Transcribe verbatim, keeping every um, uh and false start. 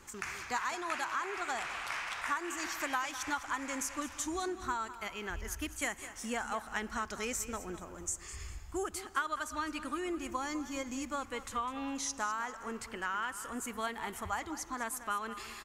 Der eine oder andere kann sich vielleicht noch an den Skulpturenpark erinnern. Es gibt ja hier auch ein paar Dresdner unter uns. Gut, aber was wollen die Grünen? Die wollen hier lieber Beton, Stahl und Glas und sie wollen einen Verwaltungspalast bauen.